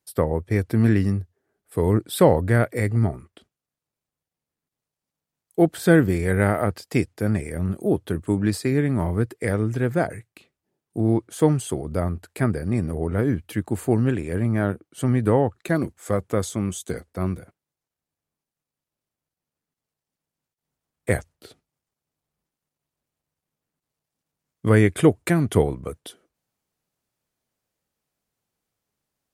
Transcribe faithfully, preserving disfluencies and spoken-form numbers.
stav Peter Melin för Saga Egmont. Observera att titeln är en återpublicering av ett äldre verk och som sådant kan den innehålla uttryck och formuleringar som idag kan uppfattas som stötande. ett. Vad är klockan, Talbot?